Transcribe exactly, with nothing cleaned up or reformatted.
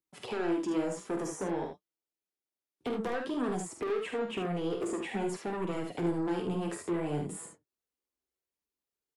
Care ideas for the soul. Embarking on a spiritual journey is a transformative and enlightening experience.